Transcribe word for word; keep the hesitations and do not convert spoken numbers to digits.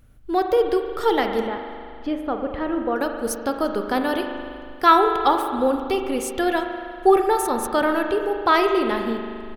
ମୋତେ ଦୁଃଖ ଲାଗିଲା ଯେ ସବୁଠାରୁ ବଡ଼ ପୁସ୍ତକ ଦୋକାନରେ କାଉଣ୍ଟ ଅଫ୍ ମୋଣ୍ଟେ କ୍ରିଷ୍ଟୋର ପୂର୍ଣ୍ଣ ସଂସ୍କରଣଟି ମୁଁ ପାଇଲି ନାହିଁ।